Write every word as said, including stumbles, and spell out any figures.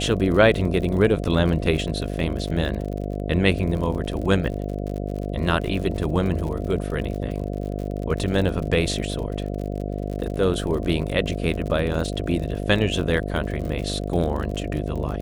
she'll be right in getting rid of the lamentations of famous men, and making them over to women, and not even to women who are good for anything, or to men of a baser sort, that those who are being educated by us to be the defenders of their country may scorn to do the like.